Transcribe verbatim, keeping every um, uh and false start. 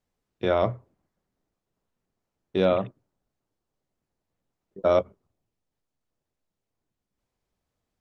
Ja, ja, ja.